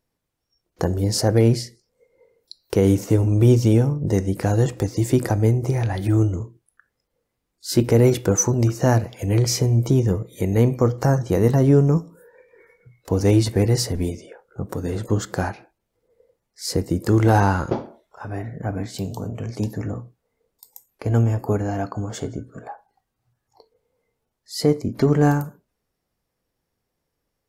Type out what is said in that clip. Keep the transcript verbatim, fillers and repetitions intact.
También sabéis que hice un vídeo dedicado específicamente al ayuno. Si queréis profundizar en el sentido y en la importancia del ayuno, podéis ver ese vídeo, lo podéis buscar. Se titula, a ver, a ver si encuentro el título, que no me acuerdo ahora cómo se titula. Se titula